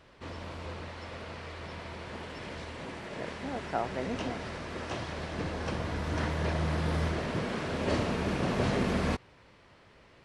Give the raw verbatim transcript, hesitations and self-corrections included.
That's all, isn't it?